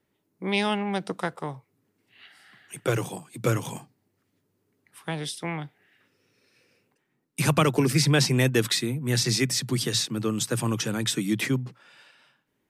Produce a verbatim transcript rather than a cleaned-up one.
Μειώνουμε το κακό. Υπέροχο, υπέροχο. Ευχαριστούμε. Είχα παρακολουθήσει μια συνέντευξη, μια συζήτηση που είχες με τον Στέφανο Ξενάκη στο YouTube